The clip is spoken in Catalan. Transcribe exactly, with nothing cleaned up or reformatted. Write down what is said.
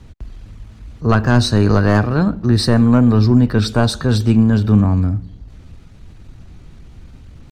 La caça i la guerra li semblen les úniques tasques dignes d'un home.